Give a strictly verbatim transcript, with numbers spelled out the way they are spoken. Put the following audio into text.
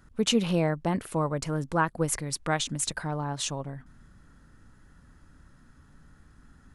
Richard Hare bent forward till his black whiskers brushed Mister Carlyle's shoulder.